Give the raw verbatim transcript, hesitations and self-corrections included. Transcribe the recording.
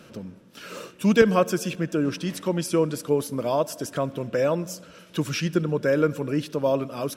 Zudem hat sie sich mit der Justizkommission des Grossen Rats des Kantons Berns zu verschiedenen Modellen von Richterwahlen ausgesprochen.